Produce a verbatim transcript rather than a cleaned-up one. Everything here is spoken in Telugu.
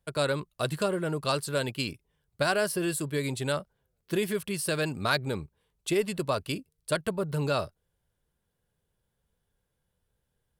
ప్రకారం అధికారులను కాల్చడానికి పారాసిరిస్ ఉపయోగించిన త్రీ ఫిఫ్టీ సెవెన్ మాగ్నమ్ చేతి తుపాకీ చట్టబద్ధంగా